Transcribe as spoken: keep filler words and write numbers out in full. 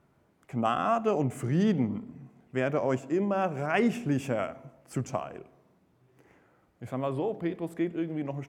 Gnade und Frieden werde euch immer reichlicher zuteil. Ich sage mal so, Petrus geht irgendwie noch ein